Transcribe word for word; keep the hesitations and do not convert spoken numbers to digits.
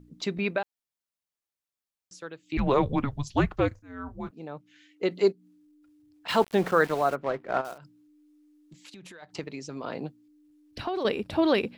to be back, sort of feel out what it was like back there. What you know, it it helped encourage a lot of like uh, future activities of mine. Totally, totally.